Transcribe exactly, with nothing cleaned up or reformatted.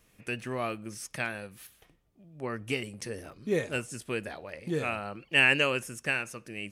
the drugs kind of were getting to him. Yeah. Let's just put it that way. Yeah. Um, and I know this is kind of something they